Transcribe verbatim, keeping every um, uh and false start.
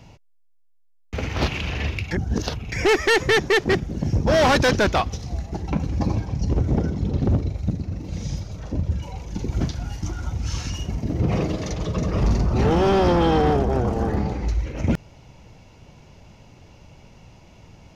おお、入った入った入った。